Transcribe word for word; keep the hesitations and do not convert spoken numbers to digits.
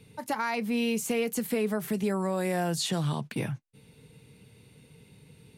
Talk to Ivy, say it's a favor for the Arroyos. She'll help you.